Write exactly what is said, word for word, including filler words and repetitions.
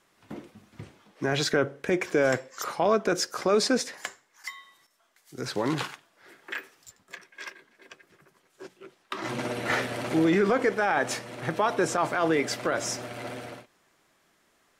Now I'm just going to pick the collet that's closest. This one. Will you look at that? I bought this off AliExpress.